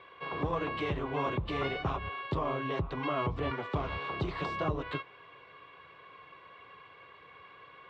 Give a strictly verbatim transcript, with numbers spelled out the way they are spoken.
Water get it, water get it up. Туалет, мое время факт. Тихо стало как